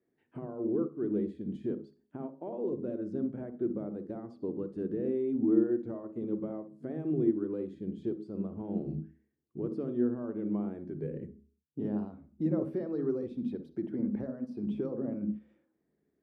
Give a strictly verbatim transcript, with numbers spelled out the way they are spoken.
how our work relationships, how all of that is impacted by the gospel. But today we're talking about family relationships in the home. What's on your heart and mind today? Yeah, you know, family relationships between parents and children,